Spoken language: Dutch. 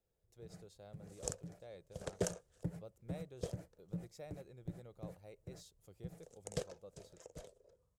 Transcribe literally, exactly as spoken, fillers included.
twist tussen hem en die autoriteiten. Maar wat mij dus, wat ik zei net in het begin ook al, hij is vergiftigd, of in ieder geval dat is het